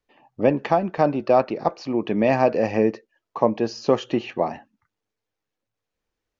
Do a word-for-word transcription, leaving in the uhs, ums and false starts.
Wenn kein Kandidat die absolute Mehrheit erhält, kommt es zur Stichwahl.